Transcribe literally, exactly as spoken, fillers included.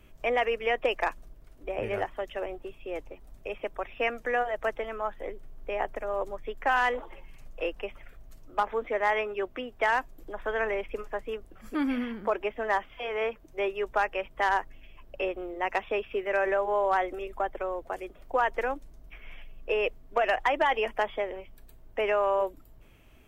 En la biblioteca, de ahí Mira. de las ocho veintisiete. Ese, por ejemplo. Después tenemos el teatro musical, eh, que es, va a funcionar en Yupita. Nosotros le decimos así porque es una sede de Yupa que está en la calle Isidro Lobo al mil cuatrocientos cuarenta y cuatro. Eh, bueno, hay varios talleres, pero